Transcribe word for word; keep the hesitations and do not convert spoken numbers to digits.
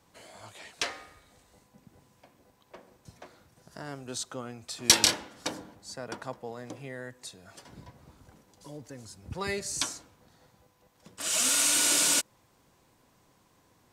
Okay. I'm just going to set a couple in here to hold things in place.